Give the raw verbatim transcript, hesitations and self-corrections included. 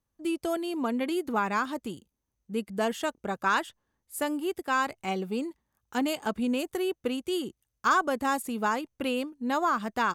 દિતોની મંડળી દ્વારા હતી, દિગ્દર્શક પ્રકાશ, સંગીતકાર એલ્વિન, અને અભિનેત્રી પ્રીતિ આ બધા સિવાય પ્રેમ નવા હતા.